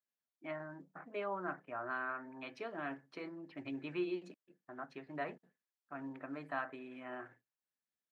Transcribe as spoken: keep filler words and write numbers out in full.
Ờ, hát bê ô là, kiểu là, ngày trước là trên truyền hình ti vi ấy chị, là nó chiếu trên đấy. Còn còn bây giờ thì, à